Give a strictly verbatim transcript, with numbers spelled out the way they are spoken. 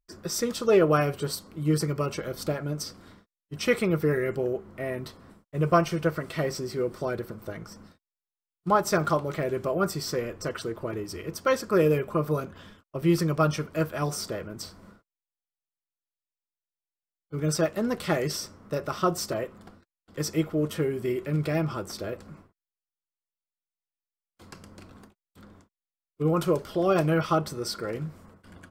essentially a way of just using a bunch of if statements. You're checking a variable, and in a bunch of different cases you apply different things. Might sound complicated, but once you see it, it's actually quite easy. It's basically the equivalent of using a bunch of if-else statements. We're going to say in the case that the H U D state is equal to the in-game H U D state, we want to apply a new H U D to the screen,